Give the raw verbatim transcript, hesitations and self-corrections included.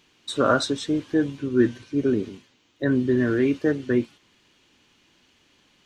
So associated with healing, and venerated by